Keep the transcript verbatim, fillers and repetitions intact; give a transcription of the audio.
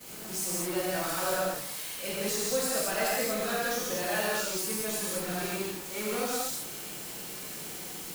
Disponibilidad del trabajador. El presupuesto para este contrato superará los seiscientos cincuenta mil euros